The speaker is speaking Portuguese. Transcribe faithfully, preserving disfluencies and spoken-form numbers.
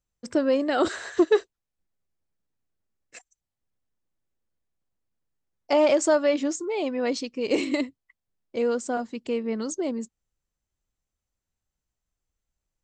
Eu também não. É, eu só vejo os memes, eu achei que. Eu só fiquei vendo os memes.